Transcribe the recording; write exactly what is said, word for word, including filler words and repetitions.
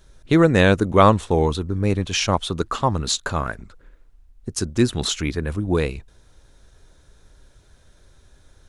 Here and there the ground floors have been made into shops of the commonest kind. It's a dismal street in every way.